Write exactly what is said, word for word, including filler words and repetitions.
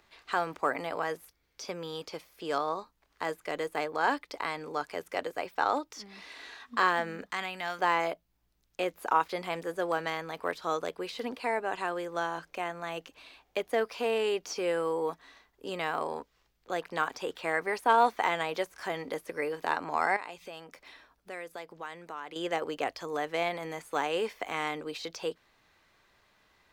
how important it was to me to feel as good as I looked and look as good as I felt. Mm-hmm. Um, and I know that it's oftentimes as a woman, like we're told, like we shouldn't care about how we look, and like it's okay to, you know, like not take care of yourself. And I just couldn't disagree with that more. I think there's like one body that we get to live in in this life, and we should take